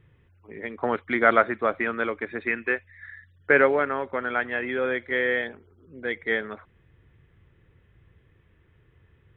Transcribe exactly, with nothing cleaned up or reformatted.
muy bien cómo explicar la situación de lo que se siente, pero bueno, con el añadido de que de que nos